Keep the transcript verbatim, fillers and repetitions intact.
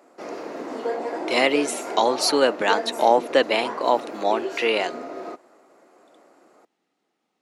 There is also a branch of the Bank of Montreal.